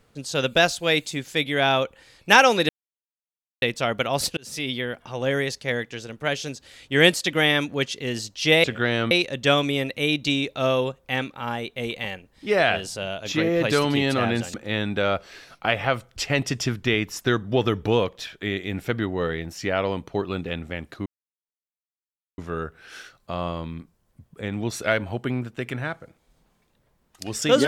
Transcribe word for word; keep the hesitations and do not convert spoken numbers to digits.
And so the best way to figure out not only dates are, but also to see your hilarious characters and impressions, your Instagram, which is J Adomian, A D O M I A N. Yeah, is uh, a J great place Adomian to keep on Instagram, and uh, I have tentative dates. They're well, they're booked in February in Seattle and Portland and Vancouver, um, and we'll. I'm hoping that they can happen. We'll see. Those